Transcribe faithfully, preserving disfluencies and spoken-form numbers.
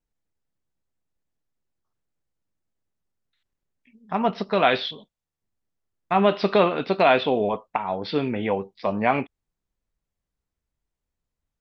那么这个来说，那么这个这个来说，我倒是没有怎样